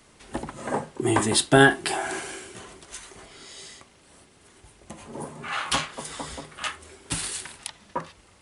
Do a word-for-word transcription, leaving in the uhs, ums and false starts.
Move this back.